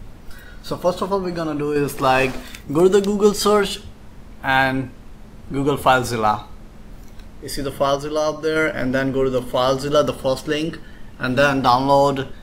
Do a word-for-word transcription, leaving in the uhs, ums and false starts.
So first of all, we're gonna do is like go to the Google search and Google FileZilla. You see the FileZilla up there, and then go to the FileZilla, the first link, and then download